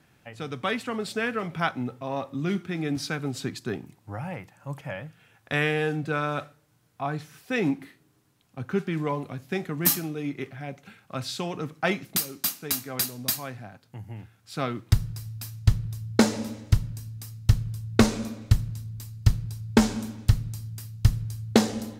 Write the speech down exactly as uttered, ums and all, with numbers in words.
So the bass drum and snare drum pattern are looping in seven sixteen. Right, okay. And uh, I think, I could be wrong, I think originally it had a sort of eighth note thing going on the hi-hat. Mm-hmm. So...